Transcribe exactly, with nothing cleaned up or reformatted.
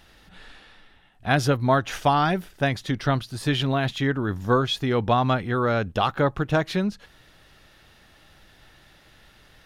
As of March fifth, thanks to Trump's decision last year to reverse the Obama-era DACA protections,